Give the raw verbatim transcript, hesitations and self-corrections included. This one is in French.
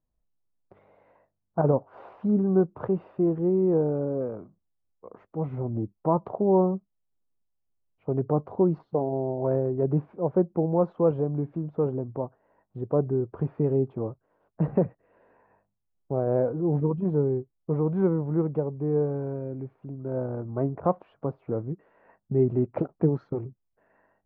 Alors, film préféré, euh, je pense que j'en ai pas trop, hein. J'en ai pas trop, ils sont. Ouais, il y a des. En fait, pour moi, soit j'aime le film, soit je l'aime pas. J'ai pas de préféré, tu vois. Ouais, aujourd'hui, je... aujourd'hui, j'avais voulu regarder euh, le film euh, Minecraft, je sais pas si tu l'as vu, mais il est éclaté au sol.